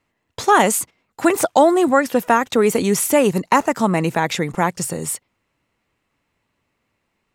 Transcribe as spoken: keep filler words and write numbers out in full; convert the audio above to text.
Plus, Quince only works with factories that use safe and ethical manufacturing practices.